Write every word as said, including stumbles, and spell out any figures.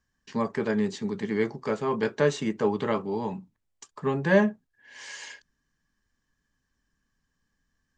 중학교 다니는 친구들이 외국 가서 몇 달씩 있다 오더라고. 그런데